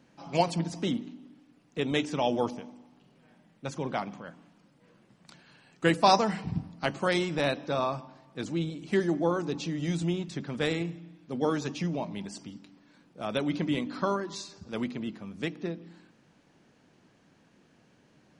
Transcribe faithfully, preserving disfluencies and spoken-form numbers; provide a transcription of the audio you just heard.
wants me to speak, it makes it all worth it. Let's go to God in prayer. Great Father, I pray that uh, as we hear your word, that you use me to convey the words that you want me to speak, uh, that we can be encouraged, that we can be convicted,